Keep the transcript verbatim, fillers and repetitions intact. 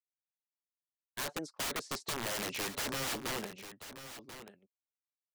Athens Cloud Assistant Manager Demo of Luna Demo of Luna